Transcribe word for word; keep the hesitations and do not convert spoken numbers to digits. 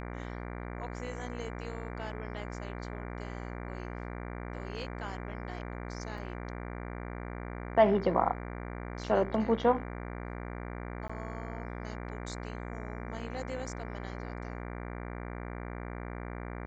Oxygen लेती हो, carbon dioxide छोड़ते हैं वही, तो ये कार्बन डाइऑक्साइड सही जवाब। चलो तुम पूछो। आ, मैं पूछती हूँ, महिला दिवस कब मनाया जाता है?